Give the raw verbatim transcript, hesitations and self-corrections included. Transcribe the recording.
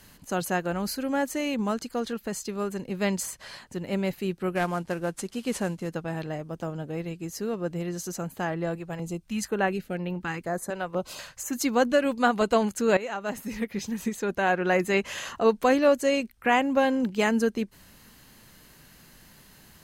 चर्चा गरौँ। सुरुमा चाहिँ मल्टिकल्चरल फेस्टिभल्स एन्ड इभेन्ट्स जुन एमएफई प्रोग्राम अन्तर्गत चाहिँ के के छन् त्यो तपाईँहरूलाई बताउन गइरहेकी छु। अब धेरै जस्तो संस्थाहरूले अघि भने चाहिँ तीजको लागि फन्डिङ पाएका छन्। अब सूचीबद्ध रूपमा बताउँछु है आवाज र कृष्णजी श्रोताहरूलाई चाहिँ। अब पहिलो चाहिँ क्रानबर्न ज्ञानज्योति